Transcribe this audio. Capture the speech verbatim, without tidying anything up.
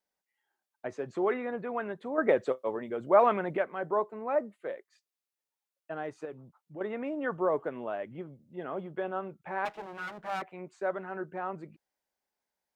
I said, so what are you going to do when the tour gets over? And he goes, well, I'm going to get my broken leg fixed. And I said, what do you mean your broken leg? You've, you know, you've been unpacking and unpacking seven hundred pounds of